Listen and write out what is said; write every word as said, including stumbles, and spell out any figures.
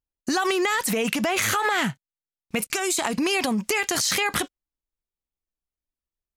Laminaatweken bij Gamma. Met keuze uit meer dan dertig scherp